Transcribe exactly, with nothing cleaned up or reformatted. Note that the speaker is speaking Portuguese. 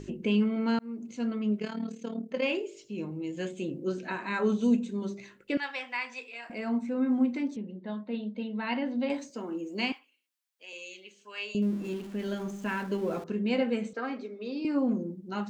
tem uma, se eu não me engano, são três filmes, assim, os, a- a- os últimos, porque na verdade é, é um filme muito antigo, então tem, tem várias versões, né? É, Ele foi, ele foi lançado, a primeira versão é de mil novecentos